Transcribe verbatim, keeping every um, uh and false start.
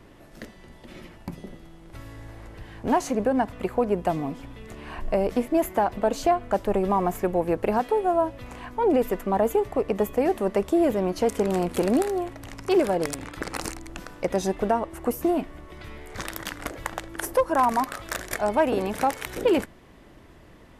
Наш ребенок приходит домой, и вместо борща, который мама с любовью приготовила, он лезет в морозилку и достает вот такие замечательные пельмени или варенье. Это же куда вкуснее. В ста граммах вареников или